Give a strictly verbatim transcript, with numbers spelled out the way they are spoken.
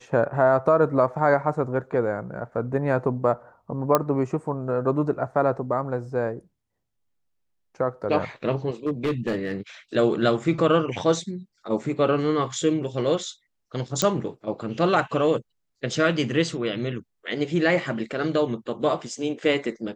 هيعترض لو في حاجة حصلت غير كده يعني، فالدنيا هتبقى، هم برضو بيشوفوا ان ردود الافعال هتبقى عاملة ازاي، مش اكتر يعني. صح، كلامك مظبوط جدا يعني. لو لو في قرار الخصم او في قرار ان انا اخصم له، خلاص كان خصم له او كان طلع القرار، كانش يقعد يدرسه ويعمله، مع ان في لائحه بالكلام ده ومتطبقه في سنين فاتت، ما